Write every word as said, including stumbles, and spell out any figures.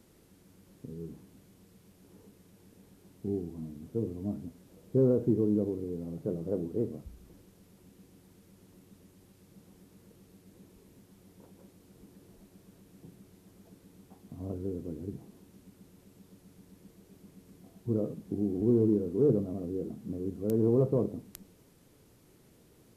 Oh, solo domani. Se aveva finito di lavorare, se la voleva. Ah, deve pagare. Ora, volevo dire, volevo andare a vederla, mi dice, guarda che devo la torta.